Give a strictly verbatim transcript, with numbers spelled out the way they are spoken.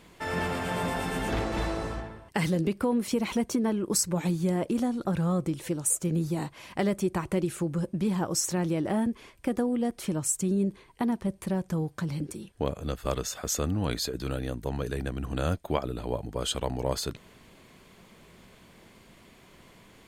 أهلا بكم في رحلتنا الأسبوعية إلى الأراضي الفلسطينية التي تعترف بها أستراليا الآن كدولة فلسطين. أنا بترا توق الهندي وأنا فارس حسن، ويسعدنا أن ينضم إلينا من هناك وعلى الهواء مباشرة مراسل